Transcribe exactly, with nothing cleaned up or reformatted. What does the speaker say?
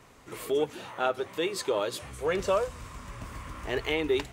before. Uh, but these guys, Brento and Andy,